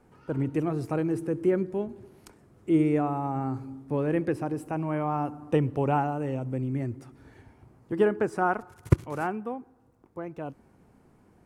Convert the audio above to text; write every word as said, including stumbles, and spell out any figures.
permitirnos estar en este tiempo y uh, poder empezar esta nueva temporada de advenimiento. Yo quiero empezar orando. Pueden quedar.